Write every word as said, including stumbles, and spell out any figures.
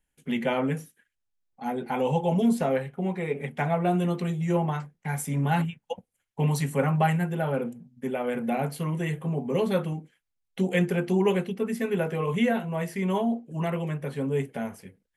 explicables al, al ojo común, ¿sabes? Es como que están hablando en otro idioma casi mágico, como si fueran vainas de la, ver- de la verdad absoluta, y es como, bro, o sea, tú, tú, entre tú, lo que tú estás diciendo y la teología, no hay sino una argumentación de distancia.